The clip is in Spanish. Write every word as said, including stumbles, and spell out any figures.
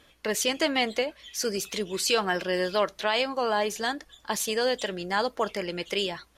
Recientemente, su distribución alrededor Triangle Island ha sido determinado por telemetría.